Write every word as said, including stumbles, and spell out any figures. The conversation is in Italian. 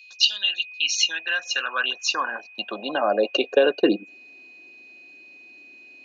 È ricchissima grazie alla variazione altitudinale che caratterizza